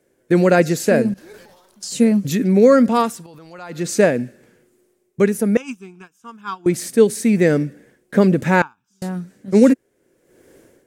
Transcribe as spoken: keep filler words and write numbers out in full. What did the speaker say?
than what I just said. It's true. More impossible than what I just said. But it's amazing that somehow we still see them come to pass. Yeah, and what